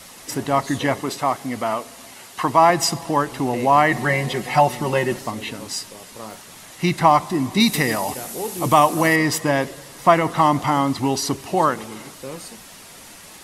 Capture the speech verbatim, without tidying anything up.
that Doctor Jeff was talking about provides support to a wide range of health-related functions. He talked in detail about ways that phytocompounds will support